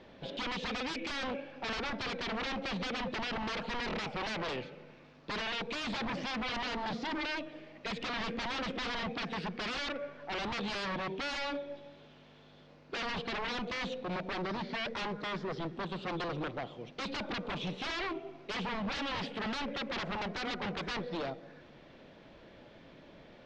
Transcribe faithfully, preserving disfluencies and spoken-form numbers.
Quienes se dedican a la venta de carburantes deben tener márgenes razonables, pero lo que es abusivo y no admisible es que los españoles paguen un precio superior a la media europea de los carburantes, como cuando dije antes, los impuestos son de los más bajos. Esta proposición es un buen instrumento para fomentar la competencia,